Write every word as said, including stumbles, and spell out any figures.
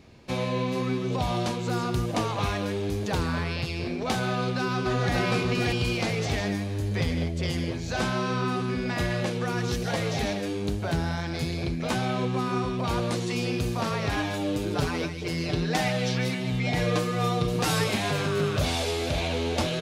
Falls upon dying world of radiation, victims of man frustration, burning global poverty fire like electric fuel.